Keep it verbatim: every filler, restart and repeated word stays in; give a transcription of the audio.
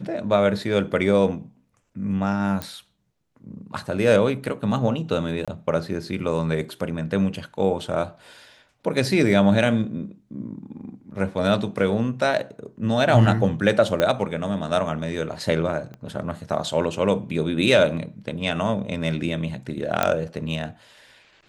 va a haber sido el periodo más, hasta el día de hoy, creo que más bonito de mi vida, por así decirlo, donde experimenté muchas cosas. Porque sí, digamos, era, mm, respondiendo a tu pregunta, no era una Ujú. completa soledad porque no me mandaron al medio de la selva, o sea, no es que estaba solo, solo, yo vivía, en- tenía, ¿no? En el día mis actividades, tenía